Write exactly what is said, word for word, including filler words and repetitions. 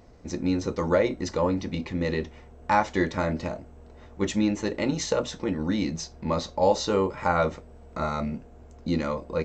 is it means that the write is going to be committed after time ten, which means that any subsequent reads must also have, um, you know, like